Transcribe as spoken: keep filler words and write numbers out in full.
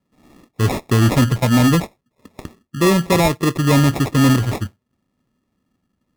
este, Vicente Fernández. De Enfera, creo que ya no existen nombres así.